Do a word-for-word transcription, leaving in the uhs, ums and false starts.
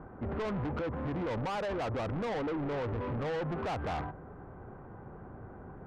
Citron bucăți Rio Mare la doar nouă lei nouăzeci și nouă bucata.